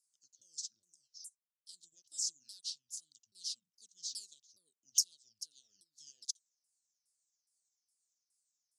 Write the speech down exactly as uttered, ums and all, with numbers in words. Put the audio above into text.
opposed to this, and there were pleasant action from the Commission. Could we say that her Ursavon Terlar